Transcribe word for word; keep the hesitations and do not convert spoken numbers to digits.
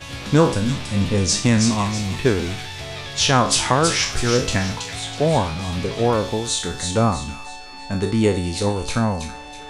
Milton, in his hymn on Nativity, shouts harsh puritanical scorn on the oracle stricken down and the deities overthrown.